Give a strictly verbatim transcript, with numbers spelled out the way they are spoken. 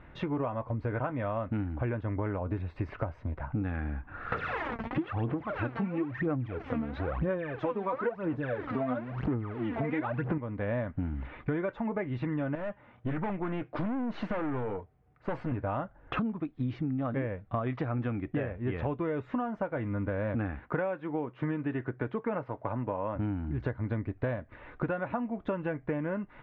식으로 아마 검색을 하면 음. 관련 정보를 얻으실 수 있을 것 같습니다. 네. 이 저도가 대통령 휴양지였다면서요? 네, 저도가 그래서 이제 그동안 그 이 공개가 안 됐던 건데 음. 여기가 천구백이십 년에 일본군이 군 시설로 썼습니다. 천구백이십 년 네. 아, 일제강점기 때 네, 예. 저도에 순환사가 있는데 네. 그래가지고 주민들이 그때 쫓겨났었고 한번 음. 일제강점기 때 그 다음에 한국전쟁 때는